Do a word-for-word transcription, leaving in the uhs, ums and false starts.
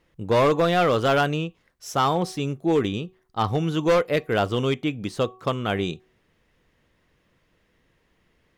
গড়গঞা ৰজা-ৰাণী চাও চিংকুৱৰী আহোম যুগৰ এক ৰাজনৈতিক বিচক্ষণ নাৰী।